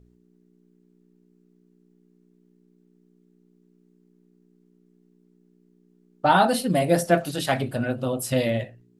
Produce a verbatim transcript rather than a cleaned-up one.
বাংলাদেশের mega star তো হচ্ছে শাকিব খানের, তো হচ্ছে